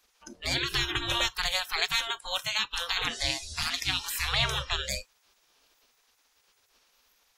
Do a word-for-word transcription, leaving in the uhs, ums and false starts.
నీళ్లు తాగడం వల్ల కలిగే ఫలితాలను పూర్తిగా పొందాలంటే దానికి ఒక సమయం ఉంటుంది.